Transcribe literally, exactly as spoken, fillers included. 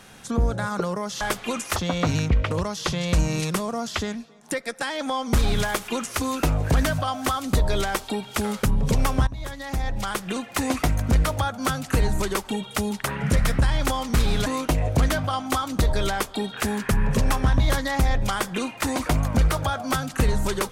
Slow down, no rush like good shame. No rushing, no rushing. Take a time on me like good food. When your bum mom jiggle like cuckoo. Put my money on your head, man, do cool. Make a bad man crazy for your cuckoo. Take a time on me like good. When your bum mom jiggle like cuckoo. Put my money on your head, man, do cool. Make a bad man crazy for your